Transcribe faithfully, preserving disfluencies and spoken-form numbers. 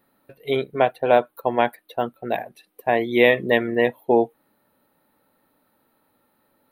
این مطلب کمکتان کند تهیه نمونه خوب